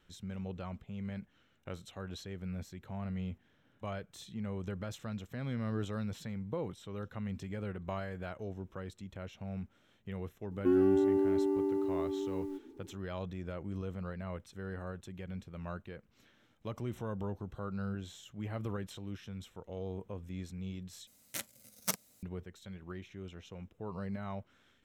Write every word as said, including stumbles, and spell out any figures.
It's minimal down payment, as it's hard to save in this economy. But, you know, their best friends or family members are in the same boat. So they're coming together to buy that overpriced detached home, you know, with four bedrooms and kind of split the cost. So that's a reality that we live in right now. It's very hard to get into the market. Luckily for our broker partners, we have the right solutions for all of these needs. With extended ratios are so important right now.